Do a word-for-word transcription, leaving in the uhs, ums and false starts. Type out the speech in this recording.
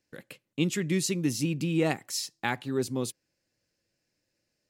Introducing the Z D X, Acura's most